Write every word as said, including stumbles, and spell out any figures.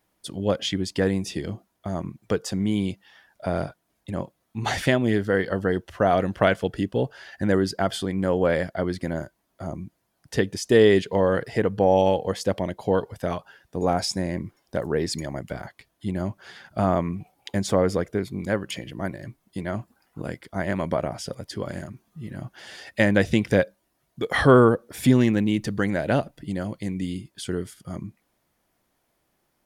what she was getting to. Um, but to me, uh, you know, my family are very, are very proud and prideful people. And there was absolutely no way I was going to um, take the stage or hit a ball or step on a court without the last name that raised me on my back, you know? Um, and so I was like, there's never changing my name, you know, like I am a Barraza. That's who I am, you know? And I think that her feeling the need to bring that up, you know, in the sort of, um,